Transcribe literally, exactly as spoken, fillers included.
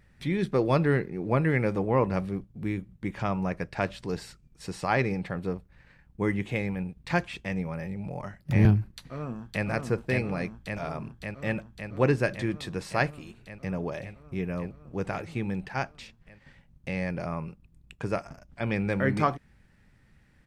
confused, but wonder, wondering of the world, have we become like a touchless society in terms of where you can't even touch anyone anymore? And yeah. oh, and that's oh, the thing, and, like, and um, and, and, and, and what does that do to the psyche in a way, you know, without human touch? And um, because I, I mean, then are we you talking